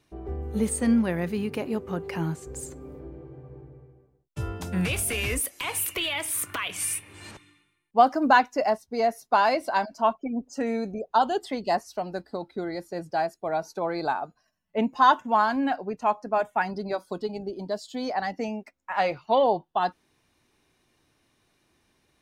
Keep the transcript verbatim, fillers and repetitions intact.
Listen wherever you get your podcasts. This is S B S Spice. Welcome back to S B S Spice. I'm talking to the other three guests from the Co-Curious' Diaspora Story Lab. In part one, we talked about finding your footing in the industry, and I think, I hope, part